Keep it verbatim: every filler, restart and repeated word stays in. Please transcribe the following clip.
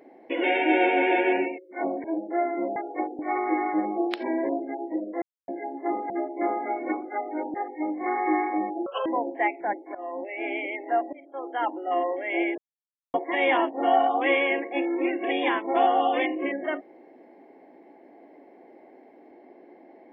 Smoke are showing, the whistles are blowing, they are blowing. Excuse me, I'm going to the